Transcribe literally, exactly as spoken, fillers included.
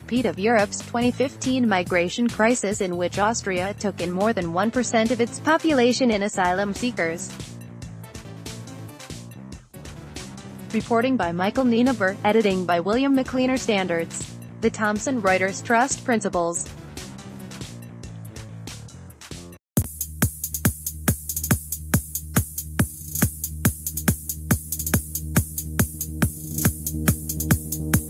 peak of Europe's twenty fifteen migration crisis, in which Austria took in more than one percent of its population in asylum seekers. Reporting by Michael Nienaber, editing by William McLeaner. Standards. The Thomson Reuters Trust Principles.